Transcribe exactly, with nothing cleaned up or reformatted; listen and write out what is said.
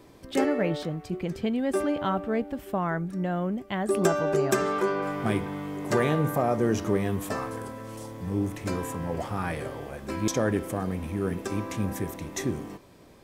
generation to continuously operate the farm known as Leveldale. My grandfather's grandfather moved here from Ohio, and he started farming here in eighteen fifty-two.